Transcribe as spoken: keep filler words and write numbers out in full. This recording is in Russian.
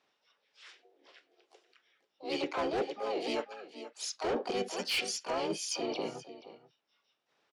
Великолепный век, сто тридцать шестая серия.